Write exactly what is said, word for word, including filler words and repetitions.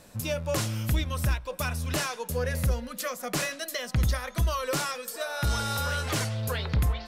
Tiempo fuimos a copar su lago, por eso muchos aprenden de escuchar como lo hago.